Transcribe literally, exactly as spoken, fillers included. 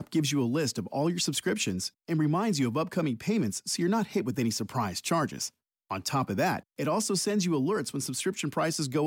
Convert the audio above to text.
gives you a list of all your subscriptions and reminds you of upcoming payments so you're not hit with any surprise charges. On top of that, it also sends you alerts when subscription prices go